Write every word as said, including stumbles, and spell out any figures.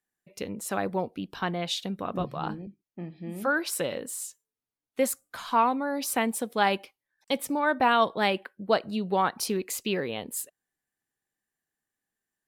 and so I won't be punished and blah, blah, mm-hmm. blah. Mm-hmm. Versus this calmer sense of like, it's more about like what you want to experience.